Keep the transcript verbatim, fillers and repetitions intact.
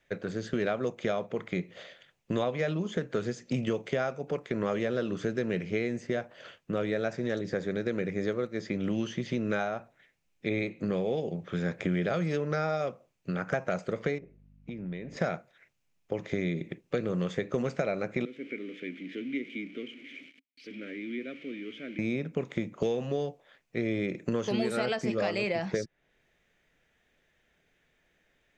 Entonces se hubiera bloqueado porque no había luz, entonces, ¿y yo qué hago? Porque no habían las luces de emergencia, no habían las señalizaciones de emergencia, porque sin luz y sin nada, eh, no, pues aquí hubiera habido una, una catástrofe inmensa, porque, bueno, no sé cómo estarán aquí los, pero los edificios viejitos, pues nadie hubiera podido salir, porque cómo eh, no se ¿Cómo hubieran usar las activado los escaleras? sistemas.